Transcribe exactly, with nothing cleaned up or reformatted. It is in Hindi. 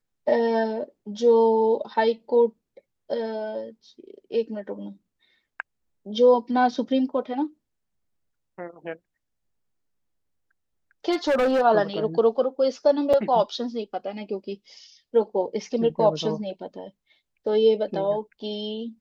अ, जो हाई कोर्ट, अ, एक मिनट रुकना, जो अपना सुप्रीम कोर्ट है ना। हम्म, हम्म। क्या, छोड़ो ये तो वाला नहीं, बताइए। रुको रुको रुको, इसका ना मेरे को ऑप्शंस नहीं पता है ना, क्योंकि रुको, इसके मेरे ठीक को है, ऑप्शंस बताओ। नहीं पता है। तो ये ठीक है। बताओ कि